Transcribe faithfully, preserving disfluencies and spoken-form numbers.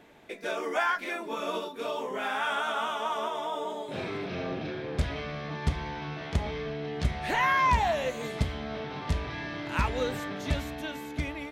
Make the rockin' world go round. Hey, I was just